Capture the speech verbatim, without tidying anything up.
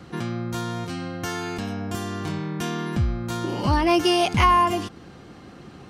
Wanna get out of